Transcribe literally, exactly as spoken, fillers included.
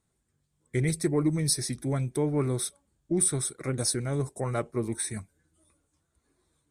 En este volumen se sitúan todos los usos relacionados con la producción.